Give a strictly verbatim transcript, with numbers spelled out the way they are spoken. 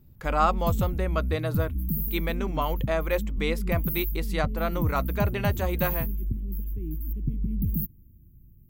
ਖਰਾਬ ਮੌਸਮ ਦੇ ਮੱਦੇਨਜ਼ਰ, ਕੀ ਮੈਨੂੰ ਮਾਊਂਟ ਐਵਰੈਸਟ ਬੇਸ ਕੈਂਪ ਦੀ ਇਸ ਯਾਤਰਾ ਨੂੰ ਰੱਦ ਕਰ ਦੇਣਾ ਚਾਹੀਦਾ ਹੈ?